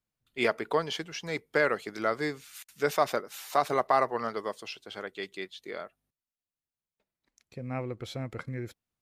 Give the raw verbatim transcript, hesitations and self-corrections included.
η απεικόνισή τους είναι υπέροχη. Δηλαδή δεν θα, ήθελα, θα ήθελα πάρα πολύ να το δω αυτό σε τέσσερα κέι και έιτς ντι αρ. Και να βλέπεις ένα παιχνίδι